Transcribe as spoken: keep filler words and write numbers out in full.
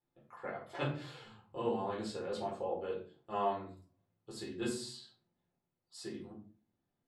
Crap. Oh, well, like I said, that's my fault. But um, let's see. This. Let's see.